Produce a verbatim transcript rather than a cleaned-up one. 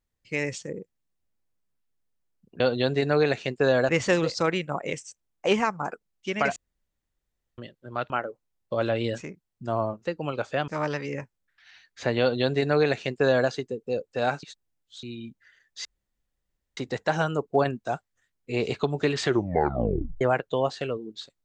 que de ese, Yo, yo entiendo que la gente de verdad de ese eh, dulzor y no, es, es amargo. Tiene que para ser, mí es más amargo toda la vida. sí, No, sé como el café amargo. toda la vida. O sea, yo, yo entiendo que la gente de verdad si te, te, te das, si, si te estás dando cuenta, eh, es como que el ser humano llevar todo hacia lo dulce.